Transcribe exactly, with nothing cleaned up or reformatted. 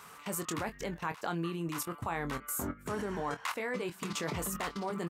has a direct impact on meeting these requirements. Furthermore, Faraday Future has spent more than